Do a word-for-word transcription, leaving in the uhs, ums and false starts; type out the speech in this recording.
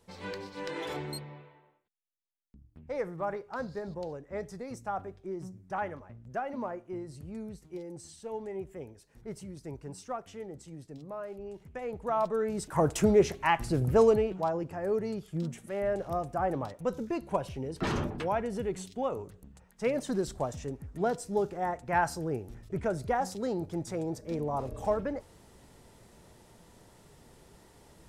Hey everybody, I'm Ben Bowlin, and today's topic is dynamite. Dynamite is used in so many things. It's used in construction, it's used in mining, bank robberies, cartoonish acts of villainy. Wile E. Coyote, huge fan of dynamite. But the big question is, why does it explode? To answer this question, let's look at gasoline, because gasoline contains a lot of carbon